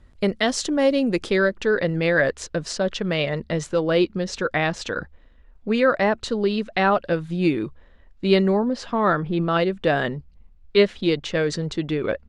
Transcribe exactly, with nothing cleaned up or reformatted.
In estimating the character and merits of such a man as the late Mister Astor, we are apt to leave out of view the enormous harm he might have done if he had chosen to do it.